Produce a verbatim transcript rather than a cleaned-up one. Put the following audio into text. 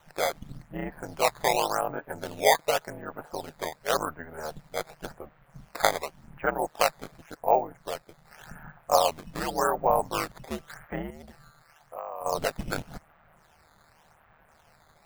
It's got geese and ducks all around it, and then walk back into your facilities. Don't ever do that. That's just a kind of a general practice you should always practice. Uh, be aware wild birds keep feed. Uh, that's been